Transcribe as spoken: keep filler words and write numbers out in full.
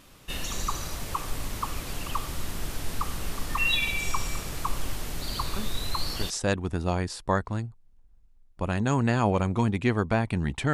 Chris said with his eyes sparkling. But I know now what I'm going to give her back in return.